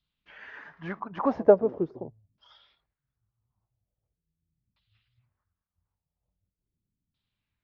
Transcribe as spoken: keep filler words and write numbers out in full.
Du coup, du coup, c'était un peu frustrant.